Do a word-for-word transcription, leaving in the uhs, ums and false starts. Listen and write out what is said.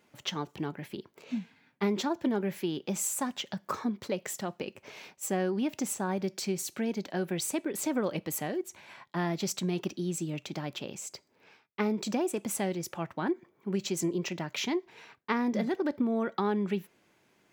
of child pornography. Mm. And child pornography is such a complex topic. So we have decided to spread it over several, several episodes uh, just to make it easier to digest. And today's episode is part one, which is an introduction, and a little bit more on re-